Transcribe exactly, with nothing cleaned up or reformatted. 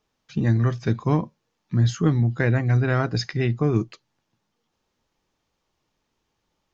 Finak lortzeko, mezuen bukaeran galdera bat eskegiko dut.